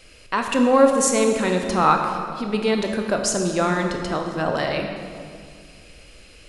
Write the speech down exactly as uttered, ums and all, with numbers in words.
After more of the same kind of talk, he began to cook up some yarn to tell the valet.